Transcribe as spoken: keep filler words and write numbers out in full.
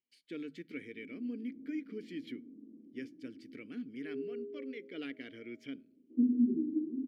चलचित्र हेरेर म निकै खुसी छु। यस चलचित्रमा मेरा मनपर्ने कलाकारहरू छन्।